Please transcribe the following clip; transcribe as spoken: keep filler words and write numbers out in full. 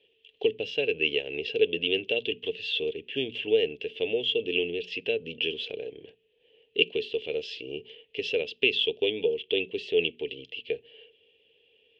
Col passare degli anni sarebbe diventato il professore più influente e famoso dell'Università di Gerusalemme. E questo farà sì che sarà spesso coinvolto in questioni politiche.